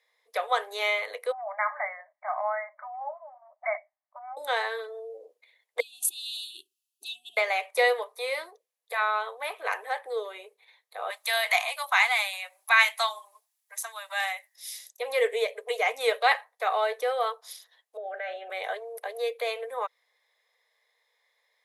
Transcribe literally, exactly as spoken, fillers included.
Chỗ mình nha, là cứ mùa nóng là trời ơi, cứ muốn đẹp, cứ muốn uh, đi đi đi Đà Lạt chơi một chuyến cho mát lạnh hết người. Trời ơi, chơi đẻ có phải là vài tuần rồi xong rồi về, giống như được đi được đi giải nhiệt á. Trời ơi chứ uh, mùa này mà ở ở Nha Trang đến hồi